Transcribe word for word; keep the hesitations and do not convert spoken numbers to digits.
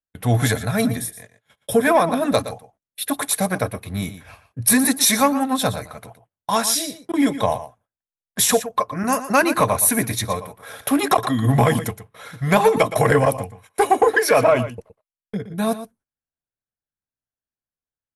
豆腐じゃないんですね。これは何だと。一口食べた時に、全然違うものじゃないかと。味というか、食感、な、何かが全て違うと。とにかくうまいと。なんだこれはと。豆腐じゃないと。な